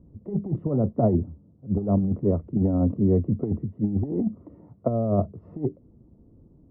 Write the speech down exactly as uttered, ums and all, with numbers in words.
quelle que soit la taille de l'arme nucléaire qui, qui, qui peut être utilisée, euh, c'est